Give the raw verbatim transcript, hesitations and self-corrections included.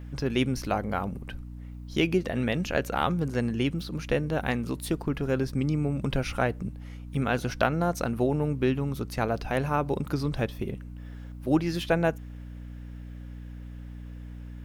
Lebenslagenarmut. Hier gilt ein Mensch als arm, wenn seine Lebensumstände ein soziokulturelles Minimum unterschreiten, ihm also Standards an Wohnung, Bildung, sozialer Teilhabe und Gesundheit fehlen. Wo diese Standards